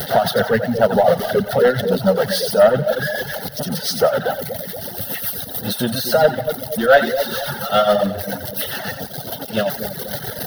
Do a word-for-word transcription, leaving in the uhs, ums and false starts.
prospect rankings have a lot of good players, but there's no like stud. This dude's a stud. This dude's a stud. You're right. Um, you know.